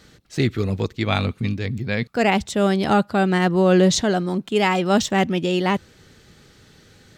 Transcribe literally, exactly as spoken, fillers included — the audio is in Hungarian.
Szép jó napot kívánok mindenkinek! Karácsony alkalmából Salamon király Vas vármegyei lát